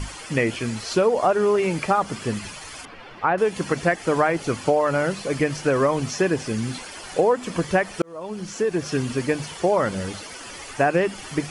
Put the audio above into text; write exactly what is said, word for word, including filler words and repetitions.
nations so utterly incompetent, either to protect the rights of foreigners against their own citizens, or to protect their own citizens against foreigners, that it